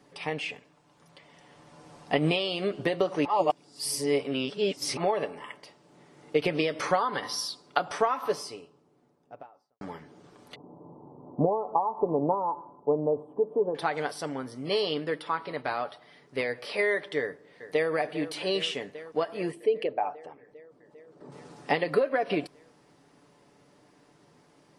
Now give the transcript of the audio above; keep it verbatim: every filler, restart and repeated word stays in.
tension. A name, biblically, is more than that. It can be a promise, a prophecy about someone. More often than not, when the scriptures are talking about someone's name, they're talking about their character, their reputation, what you think about them. And a good reputation